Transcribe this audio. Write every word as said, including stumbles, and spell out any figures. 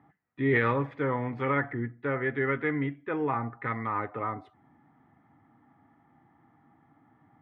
Die Hälfte unserer Güter wird über den Mittellandkanal transportiert.